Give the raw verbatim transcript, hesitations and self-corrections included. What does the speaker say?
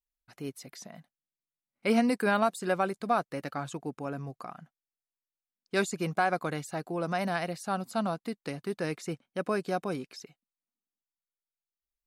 Ahti itsekseen. Eihän nykyään lapsille valittu vaatteitakaan sukupuolen mukaan. Joissakin päiväkodeissa ei kuulemma enää edes saanut sanoa tyttöjä tytöiksi ja poikia pojiksi.